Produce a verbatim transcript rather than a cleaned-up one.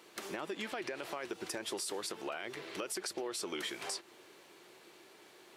Now that you've identified the potential source of lag, let's explore solutions.